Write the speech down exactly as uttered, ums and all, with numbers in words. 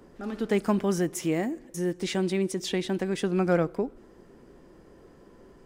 Mamy tutaj kompozycję z tysiąc dziewięćset sześćdziesiątego siódmego roku.